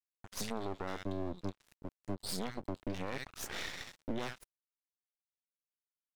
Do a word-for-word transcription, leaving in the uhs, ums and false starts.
do, do, do Zirro, do T-Rex, e a